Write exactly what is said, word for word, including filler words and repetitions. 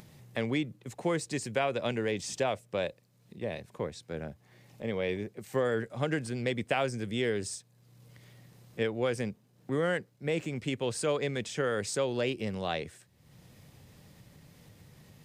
And we, of course, disavow the underage stuff, but, yeah, of course. But uh, anyway, for hundreds and maybe thousands of years, it wasn't, we weren't making people so immature so late in life.